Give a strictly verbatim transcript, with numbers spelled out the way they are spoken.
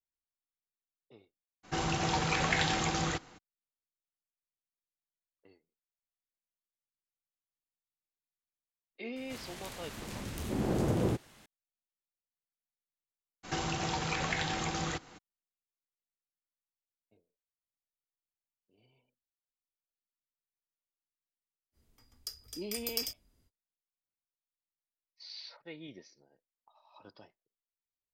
ええ、ええ。ええ、そんなタイプなんですか？ええ、ええ、ええ、それいいですね。春タイプ。